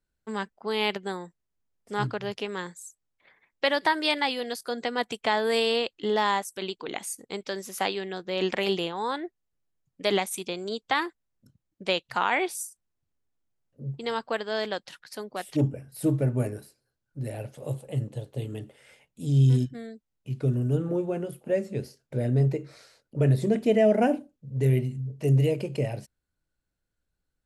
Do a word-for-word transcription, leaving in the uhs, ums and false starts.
No me acuerdo, no me acuerdo qué más. Pero también hay unos con temática de las películas. Entonces hay uno del Rey León, de La Sirenita, de Cars y no me acuerdo del otro, son cuatro. Súper, súper buenos de Art of Entertainment y, Ujú. y con unos muy buenos precios. Realmente, bueno, si uno quiere ahorrar, deberí- tendría que quedarse.